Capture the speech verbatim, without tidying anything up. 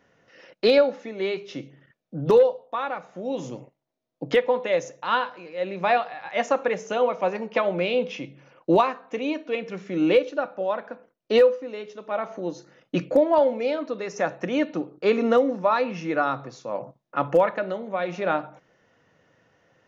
E o filete do parafuso, o que acontece? Ah, ele vai, essa pressão vai fazer com que aumente o atrito entre o filete da porca e o filete do parafuso. E com o aumento desse atrito, ele não vai girar, pessoal. A porca não vai girar.